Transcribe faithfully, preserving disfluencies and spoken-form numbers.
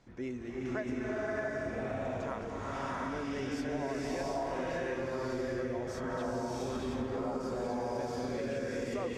be the present time. And then the smaller hit, but also to report and also information. So